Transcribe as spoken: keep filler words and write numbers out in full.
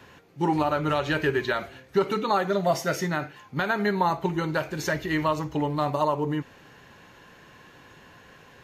qurumlara müraciət edəcəm. Götürdün Aydının vasitəsilə mənə min manat pul göndərtirsən ki, Eyvazın pulundan da ala bu min